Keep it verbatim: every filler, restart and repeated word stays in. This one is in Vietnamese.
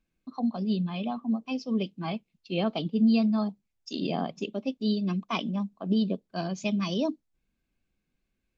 Không có gì mấy đâu, không có khách du lịch mấy, chỉ là cảnh thiên nhiên thôi. Chị ờ, chị có thích đi ngắm cảnh không, có đi được ờ, xe máy không?